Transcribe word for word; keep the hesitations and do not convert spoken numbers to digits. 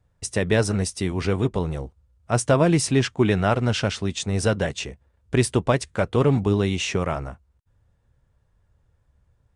Часть обязанностей уже выполнил, оставались лишь кулинарно-шашлычные задачи, приступать к которым было еще рано.